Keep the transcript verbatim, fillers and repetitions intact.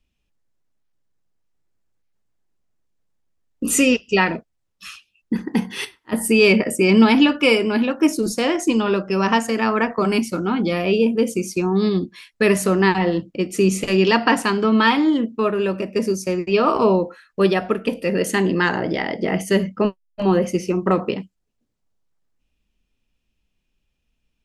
Sí, claro. Así es, así es. No es lo que, no es lo que sucede, sino lo que vas a hacer ahora con eso, ¿no? Ya ahí es decisión personal. Eh, Si seguirla pasando mal por lo que te sucedió o, o ya porque estés desanimada, ya, ya eso es como, como decisión propia.